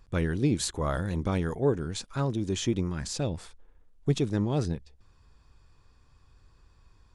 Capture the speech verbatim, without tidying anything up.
By your leave, squire, and by your orders, I'll do the shooting myself. Which of them was it?"